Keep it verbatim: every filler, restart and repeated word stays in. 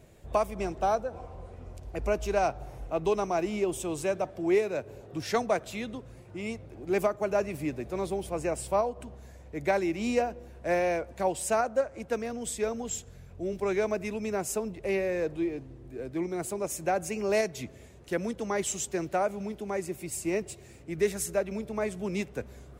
Pavimentada é para tirar a Dona Maria, o seu Zé da poeira do chão batido e levar qualidade de vida. Então nós vamos fazer asfalto, galeria, é, calçada e também anunciamos um programa de iluminação, é, de, de iluminação das cidades em L E D, que é muito mais sustentável, muito mais eficiente e deixa a cidade muito mais bonita.